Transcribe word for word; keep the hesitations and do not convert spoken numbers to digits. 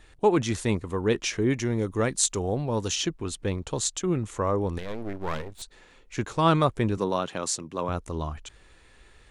What would you think of a wretch who, during a great storm, while the ship was being tossed to and fro on the angry waves, should climb up into the lighthouse and blow out the light?